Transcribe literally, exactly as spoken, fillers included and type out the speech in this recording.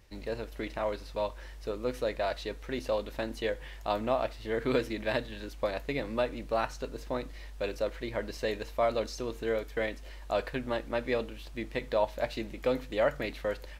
You guys have three towers as well, so it looks like actually a pretty solid defense here. I'm not actually sure who has the advantage at this point. I think it might be Blast at this point, but it's uh, pretty hard to say. This Fire Lord still with zero experience, uh, could might, might be able to just be picked off. Actually, going for the Archmage first,